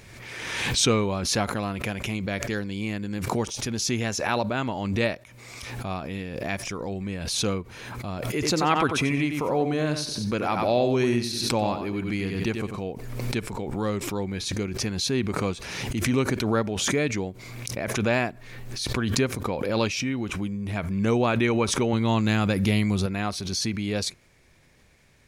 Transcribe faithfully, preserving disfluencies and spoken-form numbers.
So uh, South Carolina kind of came back there in the end. And, then, of course, Tennessee has Alabama on deck uh, after Ole Miss. So uh, it's, it's an, an opportunity, opportunity for Ole Miss, but I've always thought it would be a difficult, difficult road for Ole Miss to go to Tennessee, because if you look at the Rebels' schedule, after that, it's pretty difficult. L S U, which we have no idea what's going on now. That game was announced at a C B S